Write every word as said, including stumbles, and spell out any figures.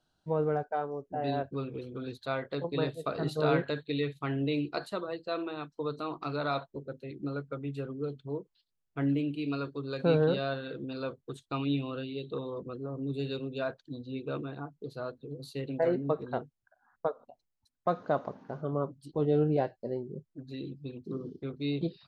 बहुत बड़ा काम होता है यार। बिल्कुल बिल्कुल, स्टार्टअप तो के लिए, मैनेज वही। स्टार्टअप के लिए फंडिंग। अच्छा भाई साहब, मैं आपको बताऊं, अगर आपको कतई मतलब कभी जरूरत हो फंडिंग की, मतलब कुछ लगे कि हाँ यार मतलब कुछ कमी हो रही है, तो मतलब मुझे जरूर याद कीजिएगा, मैं आपके साथ जो है शेयरिंग भाई, करने के पक्का लिए। पक्का। पक्का पक्का हम जी, आपको जरूर याद करेंगे। जी बिल्कुल, क्योंकि कि